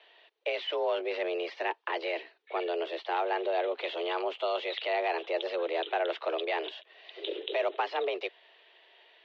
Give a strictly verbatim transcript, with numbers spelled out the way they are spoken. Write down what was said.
es su voz viceministra ayer, cuando nos estaba hablando de algo que soñamos todos y es que haya garantías de seguridad para los colombianos. Pero pasan veinticuatro...